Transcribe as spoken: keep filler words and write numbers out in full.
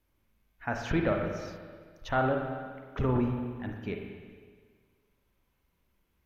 Has three daughters: Charlotte, Chloe, and Kate.